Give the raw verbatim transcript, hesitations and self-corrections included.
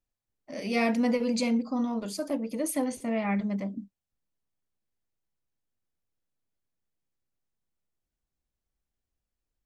E, yardım edebileceğim bir konu olursa tabii ki de seve seve yardım ederim.